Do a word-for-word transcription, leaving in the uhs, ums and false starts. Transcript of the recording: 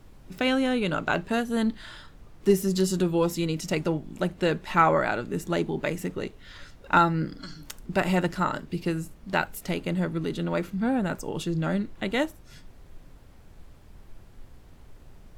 failure, you're not a bad person. This is just a divorce. You need to take the like the power out of this label, basically. Um, but Heather can't, because that's taken her religion away from her, and that's all she's known, I guess.